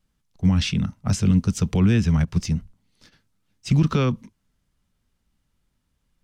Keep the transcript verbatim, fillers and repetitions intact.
cu mașina, astfel încât să polueze mai puțin. Sigur că